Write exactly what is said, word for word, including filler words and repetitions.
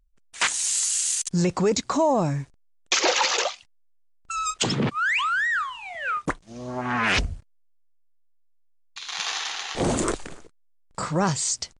Liquid core. Crust.